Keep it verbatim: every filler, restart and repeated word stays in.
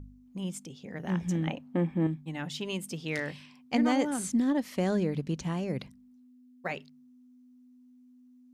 needs to hear that mm-hmm. tonight. Mm-hmm. You know, she needs to hear. And that it's not a failure to be tired. Right.